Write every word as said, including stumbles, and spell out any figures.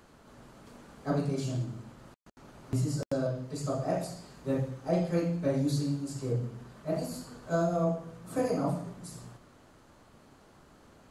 application. This is a desktop apps that I create by using Inkscape, and it's uh, fair enough.